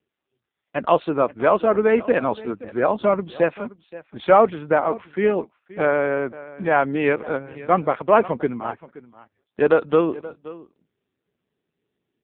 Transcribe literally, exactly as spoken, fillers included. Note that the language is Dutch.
En als ze dat wel zouden weten en als ze het wel zouden beseffen, zouden ze daar ook veel uh, ja, meer uh, dankbaar gebruik van kunnen maken. Ja, dat, dat,